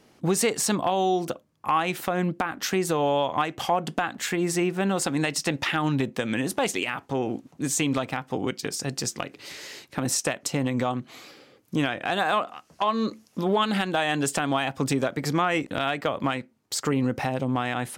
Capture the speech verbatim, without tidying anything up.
Was it some old iPhone batteries or iPod batteries even, or something? They just impounded them, and it was basically Apple. It seemed like Apple would just had just like kind of stepped in and gone, you know. And on the one hand, I understand why Apple do that, because my I got my screen repaired on my iPhone